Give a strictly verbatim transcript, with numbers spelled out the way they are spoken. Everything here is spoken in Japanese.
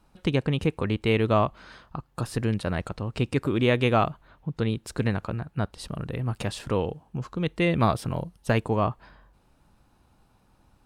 って逆に結構リテールが悪化するんじゃないかと、結局売り上げが本当に作れなくなってしまうので、まあキャッシュフローも含めて、まあその在庫が